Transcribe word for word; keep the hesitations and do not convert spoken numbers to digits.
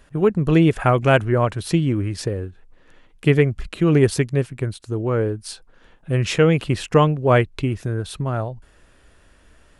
"You wouldn't believe how glad we are to see you," he said, giving peculiar significance to the words, and showing his strong white teeth in a smile.